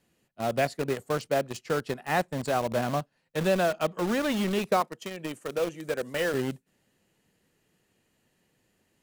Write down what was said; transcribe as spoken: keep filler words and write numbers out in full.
Uh, that's going to be at First Baptist Church in Athens, Alabama. And then a, a really unique opportunity for those of you that are married.